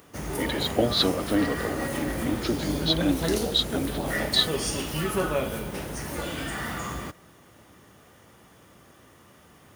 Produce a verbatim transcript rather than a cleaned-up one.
It is also available in intravenous ampules and vials.